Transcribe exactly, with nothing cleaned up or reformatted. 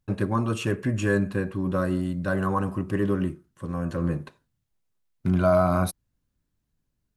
quando c'è più gente tu dai, dai una mano in quel periodo lì, fondamentalmente. Quindi la-